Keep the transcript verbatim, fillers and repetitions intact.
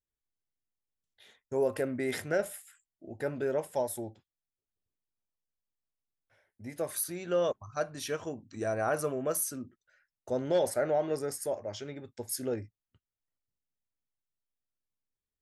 هو كان بيخنف وكان بيرفع صوته. دي تفصيلة محدش ياخد، يعني عايزة ممثل قناص عينه عاملة زي الصقر عشان يجيب التفصيلة دي.